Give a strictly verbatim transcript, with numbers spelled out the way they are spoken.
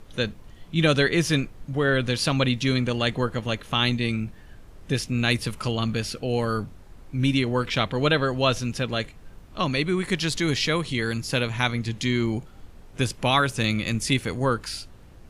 that, you know, there isn't where there's somebody doing the legwork of like finding this Knights of Columbus or Media Workshop or whatever it was and said like, oh, maybe we could just do a show here instead of having to do this bar thing and see if it works.